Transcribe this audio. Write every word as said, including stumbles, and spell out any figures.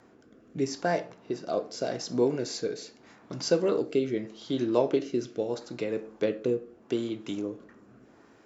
despite his outsized bonuses on several occasions he lobbied his boss to get A better pay deal